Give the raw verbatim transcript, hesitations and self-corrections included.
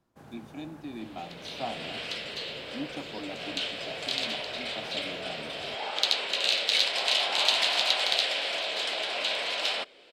El frente de Manzanas lucha por la purificación de las fosas cerebrales.